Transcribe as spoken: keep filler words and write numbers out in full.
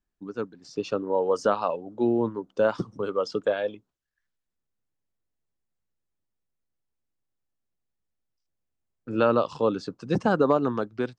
كمبيوتر بلاي ستيشن واوزعها او جون وبتاع ويبقى صوتي عالي. لا لا خالص، ابتديت اهدى بقى لما كبرت